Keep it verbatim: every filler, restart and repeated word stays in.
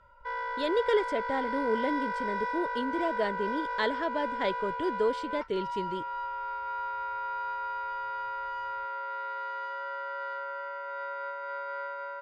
ఎన్నికల చట్టాలను ఉల్లంఘించినందుకు ఇందిరాగాంధీని అలహాబాద్ హైకోర్టు దోషిగా తేల్చింది.